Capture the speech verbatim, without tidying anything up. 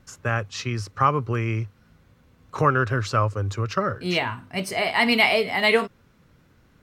that she's probably cornered herself into a charge. Yeah. It's, I mean, I, and I don't